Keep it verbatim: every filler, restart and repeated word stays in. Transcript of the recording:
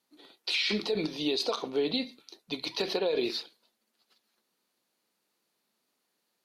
Tekcem tamedyazt taqbaylit deg tatrarit.